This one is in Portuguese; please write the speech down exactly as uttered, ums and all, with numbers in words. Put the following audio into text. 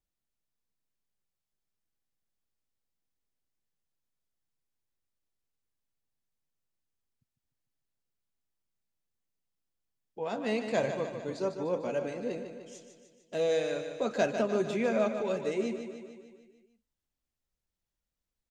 Pô, amém, cara. Pô, coisa boa, parabéns aí. É, pô, cara, então meu dia eu acordei.